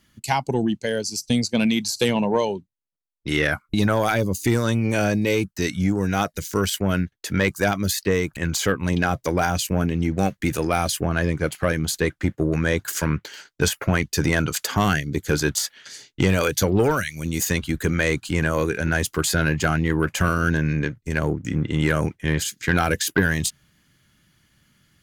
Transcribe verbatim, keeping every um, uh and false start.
capital repairs. This thing's going to need to stay on the road. Yeah. You know, I have a feeling, uh, Nate, that you were not the first one to make that mistake and certainly not the last one, and you won't be the last one. I think that's probably a mistake people will make from this point to the end of time, because it's, you know, it's alluring when you think you can make, you know, a nice percentage on your return, and, you know, you, you know, if you're not experienced.